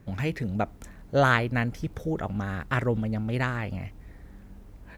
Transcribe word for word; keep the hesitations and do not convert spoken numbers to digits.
ให้ถึงแบบลายนั้นที่พูดออกมาอารมณ์มันยังไม่ได้ไง